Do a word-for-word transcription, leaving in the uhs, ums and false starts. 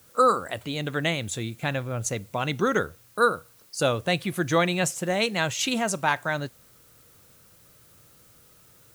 er at the end of her name. So you kind of want to say Bonnie Bruder, er. So thank you for joining us today. Now, she has a background that